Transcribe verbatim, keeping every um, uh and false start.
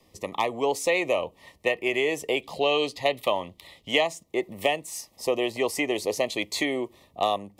I will say, though, that it is a closed headphone. Yes, it vents, so there's, you'll see there's essentially two um,